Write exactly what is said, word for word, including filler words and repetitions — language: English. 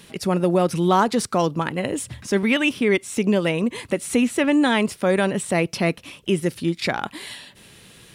It's one of the world's largest gold miners. So really here it's signalling that C seventy-nine's photon assay tech is the future.